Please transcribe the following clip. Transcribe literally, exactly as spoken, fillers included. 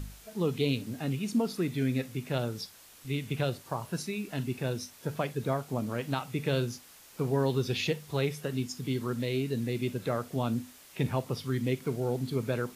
Logain, and he's mostly doing it because the because prophecy and because to fight the Dark One, right? Not because the world is a shit place that needs to be remade, and maybe the Dark One can help us remake the world into a better